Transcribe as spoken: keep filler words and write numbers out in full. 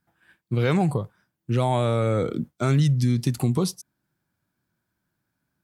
Vraiment, quoi. Genre, euh, un litre de thé de compost,